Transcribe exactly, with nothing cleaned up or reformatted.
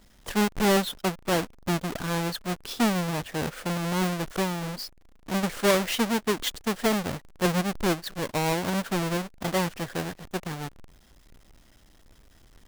Three pairs of bright, beady eyes were keen at her from among the thorns, and before she had reached the fender, the little pigs were all unfolded and after her at the gallop.